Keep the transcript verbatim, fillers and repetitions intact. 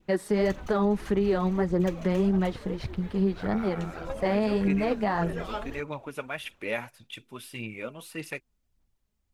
Esse é tão frião, mas ele é bem mais fresquinho que Rio de Janeiro. Ah, Isso mas é eu queria, inegável. eu queria alguma coisa mais perto. Tipo assim, eu não sei se é